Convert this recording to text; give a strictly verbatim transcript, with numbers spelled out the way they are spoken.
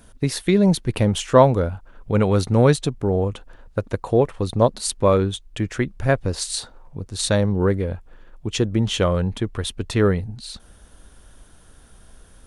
These feelings became stronger when it was noised abroad that the court was not disposed to treat Papists with the same rigour which had been shown to Presbyterians.